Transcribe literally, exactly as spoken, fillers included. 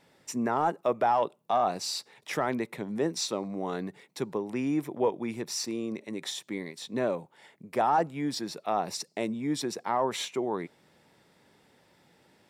It's not about us trying to convince someone to believe what we have seen and experienced. No, God uses us and uses our story